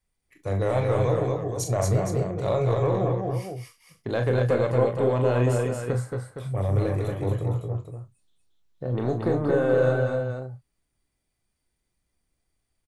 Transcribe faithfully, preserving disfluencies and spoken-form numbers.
تعالى نجربه، اسمع مني، تعالى نجربه. في الآخر أنت جربته وأنا لسه. شوف أنا عامل لك إيه الكورت ده. يعني ممكن آه،